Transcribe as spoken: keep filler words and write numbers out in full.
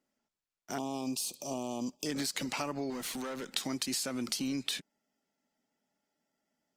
and um, it is compatible with Revit twenty seventeen.